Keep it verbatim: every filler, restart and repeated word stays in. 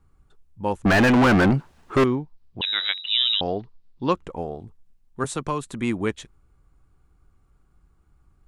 Both men and women, who were old, looked old, were supposed to be witches.